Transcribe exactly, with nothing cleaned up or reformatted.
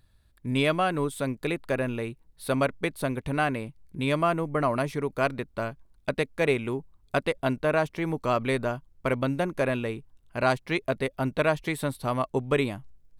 ਨਿਯਮਾਂ ਨੂੰ ਸੰਕਲਿਤ ਕਰਨ ਲਈ ਸਮਰਪਿਤ ਸੰਗਠਨਾਂ ਨੇ ਨਿਯਮਾਂ ਨੂੰ ਬਣਾਉਣਾ ਸ਼ੁਰੂ ਕਰ ਦਿੱਤਾ ਅਤੇ ਘਰੇਲੂ ਅਤੇ ਅੰਤਰਰਾਸ਼ਟਰੀ ਮੁਕਾਬਲੇ ਦਾ ਪ੍ਰਬੰਧਨ ਕਰਨ ਲਈ ਰਾਸ਼ਟਰੀ ਅਤੇ ਅੰਤਰਰਾਸ਼ਟਰੀ ਸੰਸਥਾਵਾਂ ਉੱਭਰੀਆਂ।